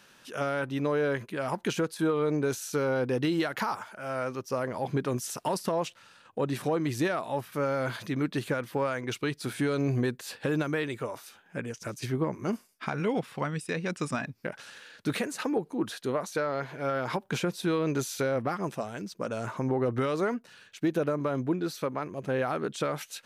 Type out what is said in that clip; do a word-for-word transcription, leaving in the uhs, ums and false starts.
äh, die neue äh, Hauptgeschäftsführerin des, äh, der D I H K äh, sozusagen auch mit uns austauscht. Und ich freue mich sehr auf äh, die Möglichkeit, vorher ein Gespräch zu führen mit Helena Melnikow. Ja, jetzt herzlich willkommen. Ne? Hallo, freue mich sehr, hier zu sein. Ja. Du kennst Hamburg gut. Du warst ja äh, Hauptgeschäftsführerin des äh, Warenvereins bei der Hamburger Börse, später dann beim Bundesverband Materialwirtschaft